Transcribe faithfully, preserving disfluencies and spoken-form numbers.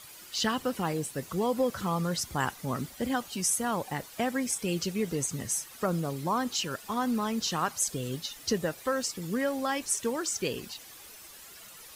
Shopify is the global commerce platform that helps you sell at every stage of your business, from the launch your online shop stage to the first real-life store stage.